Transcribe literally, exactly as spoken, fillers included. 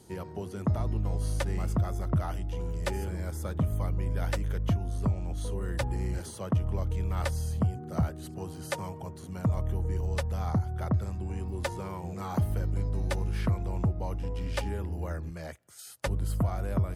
E aposentado não sei, mas casa, carro e dinheiro. Sem essa de família rica, tiozão, não sou herdeiro. É só de Glock na cinta, à disposição. Quantos menor que eu vi rodar, catando ilusão. Na febre do ouro, Xandão no balde de gelo, Air Max, tudo esfarela.